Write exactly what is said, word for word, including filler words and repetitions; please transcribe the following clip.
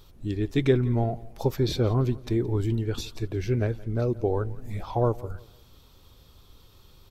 Il est également professeur invité aux universités de Genève, Melbourne et Harvard.